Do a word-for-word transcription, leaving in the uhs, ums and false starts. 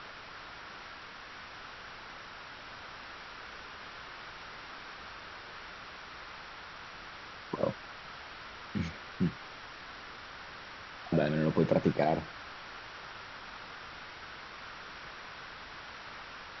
Wow. Mh. Beh, non lo puoi praticare.